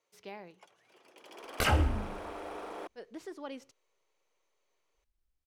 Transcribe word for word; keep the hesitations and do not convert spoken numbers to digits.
scary. But this is what he's